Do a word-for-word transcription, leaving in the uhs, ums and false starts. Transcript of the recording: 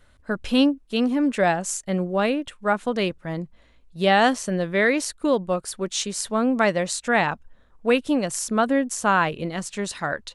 her pink gingham dress and white ruffled apron, yes, and the very school books which she swung by their strap, waking a smothered sigh in Esther's heart.